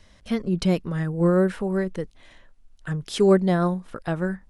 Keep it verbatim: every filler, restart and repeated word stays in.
Can't you take my word for it that I'm cured now forever?